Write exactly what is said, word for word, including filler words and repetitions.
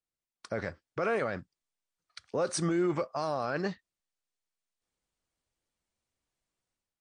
Okay. But anyway, let's move on.